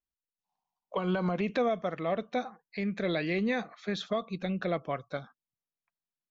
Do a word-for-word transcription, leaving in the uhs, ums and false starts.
Quan la merita va per l'horta, entra la llenya, fes foc i tanca la porta.